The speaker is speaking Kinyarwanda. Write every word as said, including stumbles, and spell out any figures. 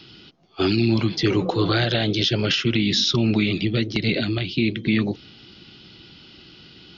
Bamwe mu rubyiruko barangije amashuri yisumbuye ntibagire amahirwe yo